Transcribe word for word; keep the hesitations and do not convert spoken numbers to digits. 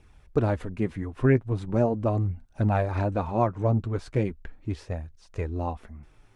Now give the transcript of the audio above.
"But I forgive you, for it was well done, and I had a hard run to escape," he said, still laughing.